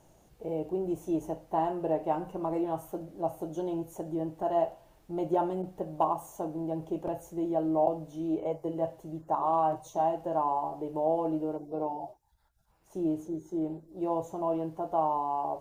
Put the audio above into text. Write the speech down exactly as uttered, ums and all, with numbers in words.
E quindi sì, settembre, che anche magari una sta- la stagione inizia a diventare mediamente bassa, quindi anche i prezzi degli alloggi e delle attività, eccetera, dei voli dovrebbero... Sì, sì, sì, io sono orientata